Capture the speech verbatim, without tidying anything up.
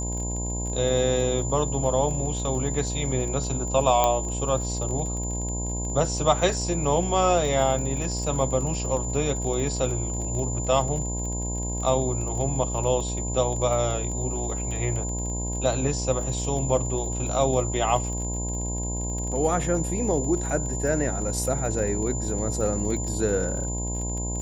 آه برضو مروان موسى وليجاسي من الناس اللي طالعة بسرعة الصاروخ، بس بحس ان هما يعني لسه ما بنوش ارضية كويسة للجمهور بتاعهم، او ان هما خلاص يبدأوا بقى يقولوا احنا هنا. لا لسه بحسهم برضو في الاول بيعافروا. هو عشان في موجود حد تاني على الساحة زي ويجز مثلا. ويجز